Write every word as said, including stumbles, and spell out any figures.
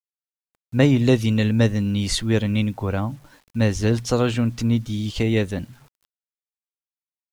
Ma yella d inelmaden n yiswiren ineggura, mazal ttrajun-ten-id yikayaden.